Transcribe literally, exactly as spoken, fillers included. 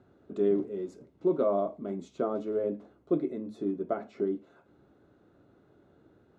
do is plug our mains charger in, plug it into the battery,